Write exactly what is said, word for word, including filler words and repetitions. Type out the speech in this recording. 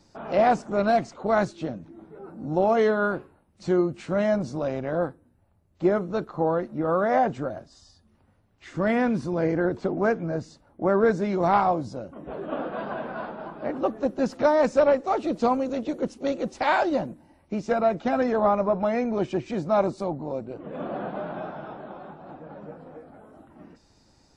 Ask the next question. Lawyer to translator, give the court your address. Translator to witness, where is you house? I looked at this guy, I said, I thought you told me that you could speak Italian. He said, I can, Your Honor, but my English, she's not so good.